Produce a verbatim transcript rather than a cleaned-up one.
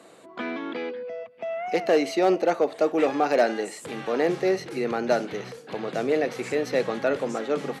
Esta edición trajo obstáculos más grandes, imponentes y demandantes, como también la exigencia de contar con mayor profundidad